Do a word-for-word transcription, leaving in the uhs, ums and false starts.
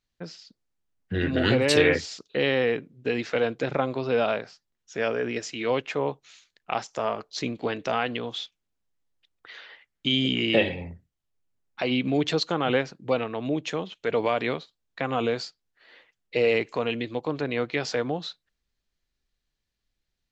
y Ujú, sí. mujeres eh, de diferentes rangos de edades, sea de dieciocho hasta cincuenta años. Y Eh, hay muchos canales, bueno, no muchos, pero varios canales eh, con el mismo contenido que hacemos